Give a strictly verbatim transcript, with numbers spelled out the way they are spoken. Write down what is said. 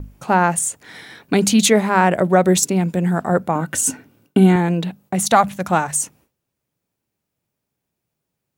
class, my teacher had a rubber stamp in her art box, and I stopped the class.